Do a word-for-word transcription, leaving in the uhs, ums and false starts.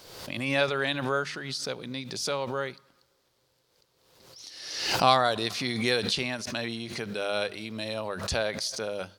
Any other anniversaries that we need to celebrate? All right, if you get a chance, maybe you could uh, email or text uh,